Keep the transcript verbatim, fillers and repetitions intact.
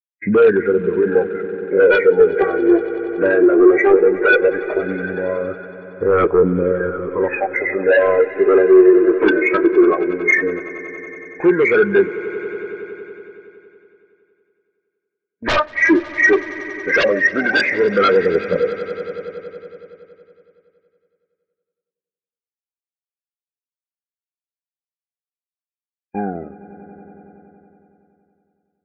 Siberia sarebbe quella eh, la montagna, bella, con la scuola interna piccolina, eh, con, eh, con la faccia sulle altre, con la verde, poi lasciate con la luce. Quello sarebbe... No, sì, sì, diciamo che quindi questa sarebbe la cosa che sarebbe. Mm.